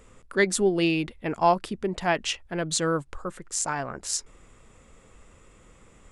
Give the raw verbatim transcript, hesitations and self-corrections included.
Griggs will lead, and all keep in touch and observe perfect silence.